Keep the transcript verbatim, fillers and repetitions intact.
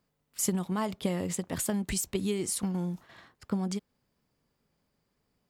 c'est normal que cette personne puisse payer son, comment dire,